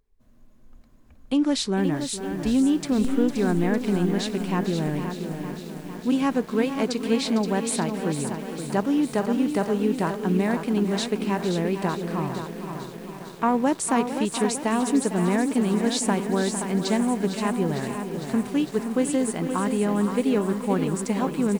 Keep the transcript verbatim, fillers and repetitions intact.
English learners, do you need to improve your American English vocabulary? We have a great educational website for you, w w w dot american english vocabulary dot com. Our website features thousands of American English sight words and general vocabulary, complete with quizzes and audio and video recordings to help you improve